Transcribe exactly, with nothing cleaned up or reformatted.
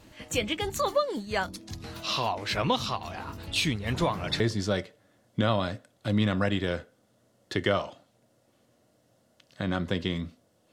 简直跟做梦一样。好什么好呀？去年撞了车。He's like, no, I, I mean I'm ready to, to go. And I'm thinking,